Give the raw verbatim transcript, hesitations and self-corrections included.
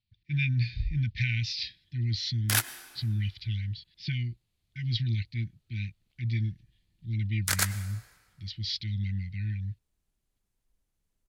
And then in the past, there was some, some rough times. So I was reluctant, but I didn't want to be rude. And this was still my mother. And